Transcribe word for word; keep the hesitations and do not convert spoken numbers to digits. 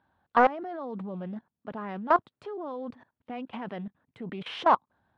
I am an old woman, but I am not too old, thank heaven, to be shocked